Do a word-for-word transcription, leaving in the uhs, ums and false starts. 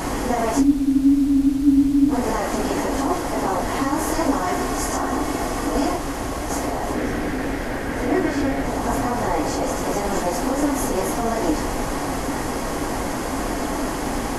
Narrator. Would like to give a talk about health and lifestyle. With следующая основная часть, где нужно использовать средства логики.